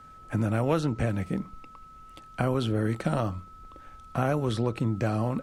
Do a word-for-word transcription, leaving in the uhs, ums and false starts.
And then I wasn't panicking. I was very calm. I was looking down